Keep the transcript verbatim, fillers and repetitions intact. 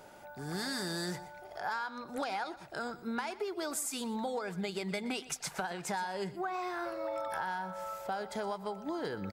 Uh, um, well, uh, maybe we'll see more of me in the next photo. Well... A photo of a worm.